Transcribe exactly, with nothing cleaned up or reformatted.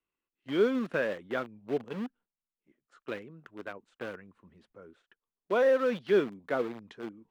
"You there, young woman!" he exclaimed, without stirring from his post. "Where are you going to?"